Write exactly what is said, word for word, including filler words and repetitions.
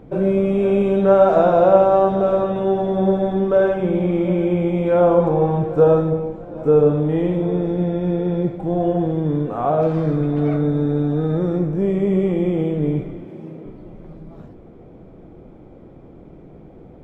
الذين آمنوا من يرتد منكم عن